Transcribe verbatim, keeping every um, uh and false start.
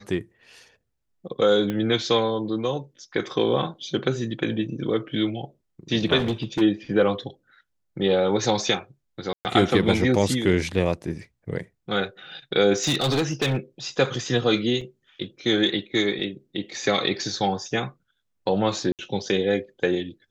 T. Ouais, mille neuf cent quatre-vingt-dix, quatre-vingts, je sais pas si je dis pas de bêtises, ouais, plus ou moins. Si je dis pas de Ouais. bêtises, c'est c'est les alentours. Mais euh, ouais, c'est ancien. Ouais, c'est ancien. Ok, Alpha ok, bah je Blondie pense aussi. que euh, je l'ai raté. Ouais. Ouais. Euh, si, en tout cas, si t'aimes, si t'apprécies le reggae et que, et que, et, et que c'est, et que ce soit ancien, pour moi, c'est, je conseillerais que t'ailles